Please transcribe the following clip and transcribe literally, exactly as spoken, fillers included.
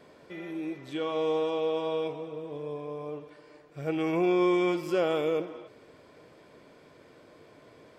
جان هنوزم